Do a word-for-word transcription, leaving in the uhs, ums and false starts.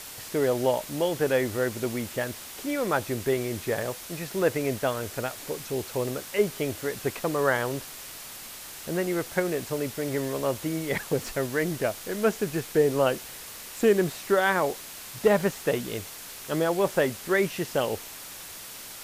Story a lot, mulled it over over the weekend. Can you imagine being in jail and just living and dying for that futsal tournament, aching for it to come around? And then your opponent's only bringing Ronaldinho as a ringer. It must have just been like seeing him straight out. Devastating. I mean, I will say, brace yourself.